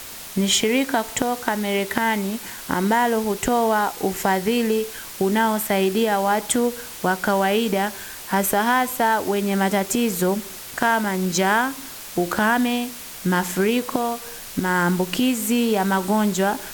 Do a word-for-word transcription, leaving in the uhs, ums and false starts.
Ni shirika kutoka Marekani ambalo hutoa ufadhili unaosaidia watu wa kawaida, hasa hasa wenye matatizo kama njaa, ukame, mafuriko, maambukizi ya magonjwa